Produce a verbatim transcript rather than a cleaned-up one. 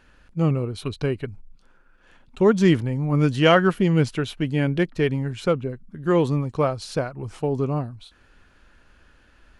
No notice was taken. Towards evening, when the geography mistress began dictating her subject, the girls in the class sat with folded arms.